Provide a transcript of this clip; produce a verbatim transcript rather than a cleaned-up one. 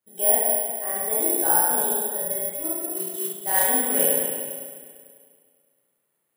Get angelic gardening, the truth with the dying rain.